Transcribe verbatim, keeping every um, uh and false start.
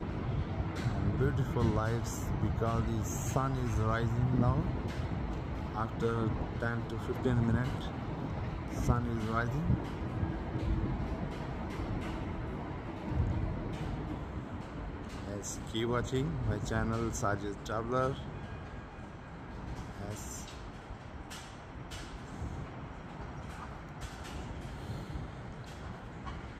Beautiful lights because the sun is rising now. After ten to fifteen minutes, sun is rising. Yes, keep watching my channel Sajid Traveler. Yes.